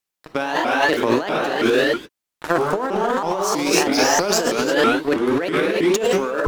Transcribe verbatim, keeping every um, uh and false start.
collected with great